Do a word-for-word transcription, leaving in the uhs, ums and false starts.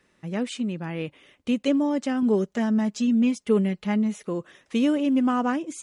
ရောက်ရှိနေပါတယ်။ဒီသင်္ဘောအကြောင်းကိုတမန်ကြီး Miss Donna Dennis ကို ဗီအိုအေ မြန်မာပိုင်း